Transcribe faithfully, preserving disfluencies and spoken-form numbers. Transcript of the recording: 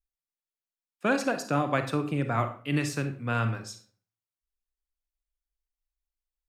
First, let's start by talking about innocent murmurs.